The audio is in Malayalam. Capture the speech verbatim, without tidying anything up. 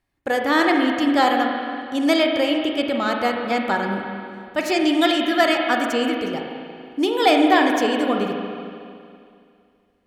പ്രധാന മീറ്റിംഗ് കാരണം ഇന്നലെ ട്രെയിൻ ടിക്കറ്റ് മാറ്റാൻ ഞാൻ പറഞ്ഞു, പക്ഷേ നിങ്ങൾ ഇതുവരെ അത് ചെയ്തിട്ടില്ല. നിങ്ങൾ എന്താണ് ചെയ്തുകൊണ്ടിരിക്കുന്നത്?